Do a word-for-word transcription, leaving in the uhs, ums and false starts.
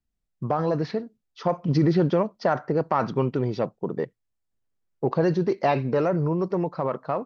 বাংলাদেশের সব জিনিসের জন্য চার থেকে পাঁচ গুণ তুমি হিসাব করবে। ওখানে যদি এক বেলার ন্যূনতম খাবার খাও,